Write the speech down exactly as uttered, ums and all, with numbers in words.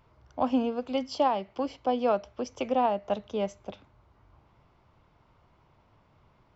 Ой, не выключай, пусть поет, пусть играет оркестр.